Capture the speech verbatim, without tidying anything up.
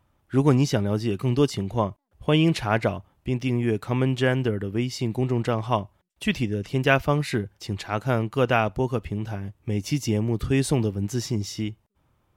如果你想了解更多情况，欢迎查找并订阅 Common Gender 的微信公众账号，具体的添加方式请查看各大播客平台每期节目推送的文字信息。